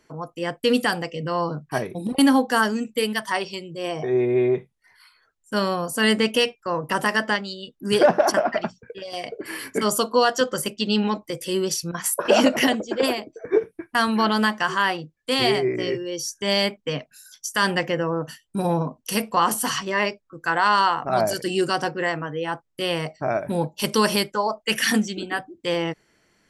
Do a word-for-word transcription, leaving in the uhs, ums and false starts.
と思ってやってみたんだけど、はい。思いのほか運転が大変えで、ー、そう、それで結構ガタガタに植えちゃったりして、そう、そこはちょっと責任持って手植えしますっていう感じで、田んぼの中入って、手え植えしてってしたんだけど、もう結構朝早くから、ー、もうずっとはい。夕方ぐらいまでやって、はい。もうヘトヘトって感じになって、